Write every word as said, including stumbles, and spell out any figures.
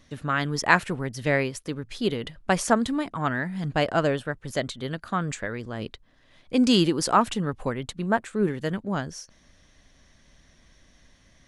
of mine was afterwards variously repeated, by some to my honour, and by others represented in a contrary light. Indeed, it was often reported to be much ruder than it was.